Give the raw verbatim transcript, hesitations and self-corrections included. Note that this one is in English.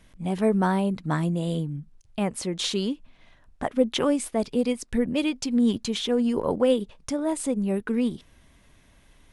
"Never mind my name," answered she, "but rejoice that it is permitted to me to show you a way to lessen your grief."